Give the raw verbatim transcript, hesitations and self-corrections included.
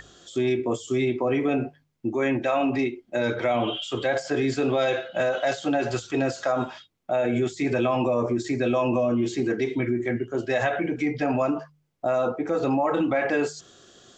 sweep or sweep or even going down the uh, ground. So that's the reason why uh, as soon as the spinners come, uh, you see the long off, you see the long on, you see the deep mid wicket, because they're happy to give them one, uh, because the modern batters